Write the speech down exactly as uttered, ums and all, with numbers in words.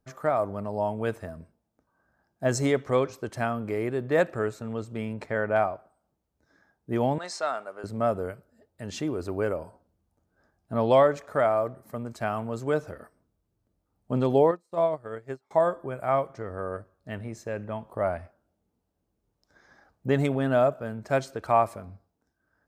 crowd went along with him. As he approached the town gate, a dead person was being carried out, the only son of his mother, and she was a widow. And a large crowd from the town was with her. When the Lord saw her, his heart went out to her, and he said, "Don't cry." Then he went up and touched the coffin.